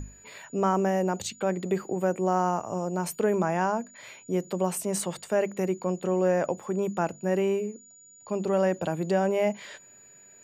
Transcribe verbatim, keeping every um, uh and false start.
Máme například, kdybych uvedla nástroj Maják, je to vlastně software, který kontroluje obchodní partnery, kontroluje je pravidelně.